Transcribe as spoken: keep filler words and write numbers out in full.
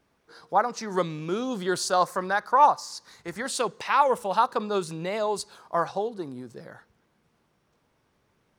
Why don't you remove yourself from that cross? If you're so powerful, how come those nails are holding you there?